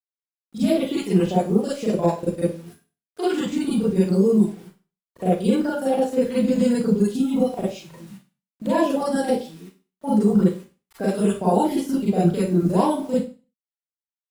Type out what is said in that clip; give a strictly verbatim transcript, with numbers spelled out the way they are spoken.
Я решительно шагнула к щербатому. Тот же чуть не повернула ногу. Тропинка в царстве лебединой каблуки не была просчитана. Даже вот на такие, удобные, в которых по офису и банкетным залам хоть